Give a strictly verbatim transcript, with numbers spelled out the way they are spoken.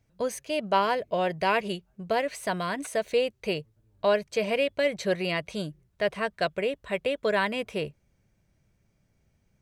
उसके बाल और दाढ़ी बर्फ़ समान सफ़ेद थे, और चेहरे पर झुर्रियाँ थीं, तथा कपड़े फटे पुराने थे।